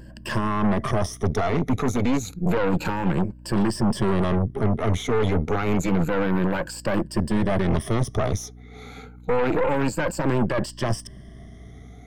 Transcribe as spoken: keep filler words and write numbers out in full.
calm across the day, because it is very calming to listen to, and I'm, I'm, I'm sure your brain's in a very relaxed state to do that in the first place. Or, or is that something that's just